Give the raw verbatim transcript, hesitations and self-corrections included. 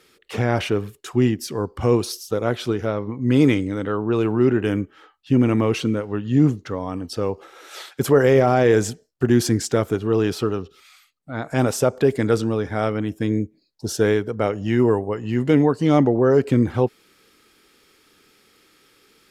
cache of tweets or posts that actually have meaning and that are really rooted in human emotion that were you've drawn. And so it's where A I is producing stuff that really is sort of uh, antiseptic and doesn't really have anything to say about you or what you've been working on, but where it can help